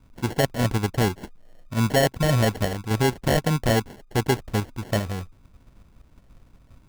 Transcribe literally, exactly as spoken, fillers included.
She stepped into the coach, and Jackman Hedgehog, with his cat and pets, took his place beside her.